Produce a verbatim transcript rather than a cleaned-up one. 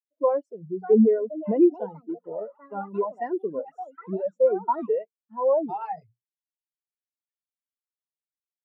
Larson, who's been here many times before, from Los Angeles, U S A. Hi, Dick. How are you? Hi.